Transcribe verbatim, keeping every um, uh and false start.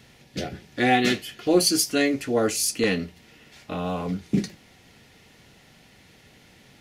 Yeah, and it's closest thing to our skin. Um,